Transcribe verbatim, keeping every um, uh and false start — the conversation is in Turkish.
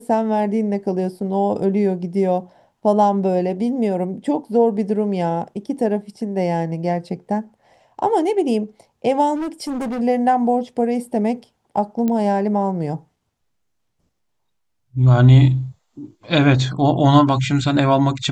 sen verdiğinle kalıyorsun. O ölüyor gidiyor falan böyle. Bilmiyorum. Çok zor bir durum ya. İki taraf için de yani gerçekten. Ama ne bileyim ev almak için de birilerinden borç para istemek aklım hayalim almıyor. Yani evet, o, ona bak, şimdi sen ev almak için